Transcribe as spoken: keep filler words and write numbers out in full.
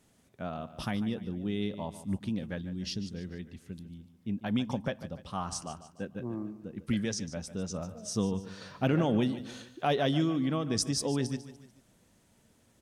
uh, pioneered the way of looking at valuations very, very differently. In, I mean, compared to the past, lah, that, that, mm. the, the previous investors. Uh. So, I don't know, you, are, are you, you know, there's this always this